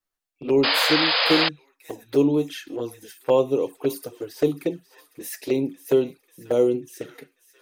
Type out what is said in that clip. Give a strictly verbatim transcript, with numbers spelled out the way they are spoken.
Lord Silken of Dulwich was the father of Christopher Silken, the acclaimed third Baron Silken.